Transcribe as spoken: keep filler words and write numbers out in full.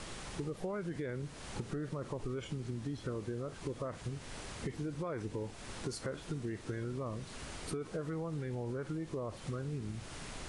But before I begin to prove my propositions in detailed geometrical fashion, it is advisable to sketch them briefly in advance, so that everyone may more readily grasp my meaning.